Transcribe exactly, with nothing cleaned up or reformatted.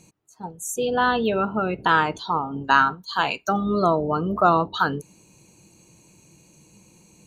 陳師奶要去大棠欖堤東路搵個朋